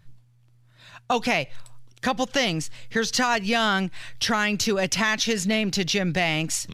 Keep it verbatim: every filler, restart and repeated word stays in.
Okay, couple things. Here's Todd Young trying to attach his name to Jim Banks.